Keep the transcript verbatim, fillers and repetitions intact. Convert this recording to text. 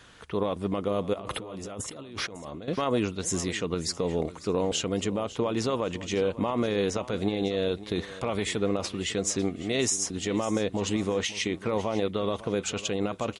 która wymagałaby aktualizacji, ale już ją mamy. Mamy już decyzję środowiskową, którą jeszcze będziemy aktualizować, gdzie mamy zapewnienie tych prawie siedemnastu tysięcy miejsc, gdzie mamy możliwość kreowania dodatkowej przestrzeni na parkingu.